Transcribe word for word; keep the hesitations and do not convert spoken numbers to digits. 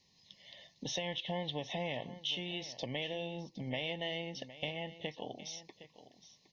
The sandwich comes with ham, cheese, tomato, mayonnaise, and pickles.